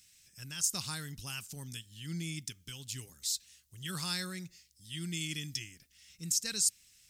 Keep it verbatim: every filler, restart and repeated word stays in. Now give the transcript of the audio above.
And that's the hiring platform that you need to build yours. When you're hiring, you need Indeed. Instead of